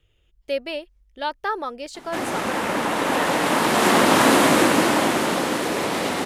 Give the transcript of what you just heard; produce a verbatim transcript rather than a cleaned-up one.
ତେବେ, ଲତା ମଙ୍ଗେସକର ସହରର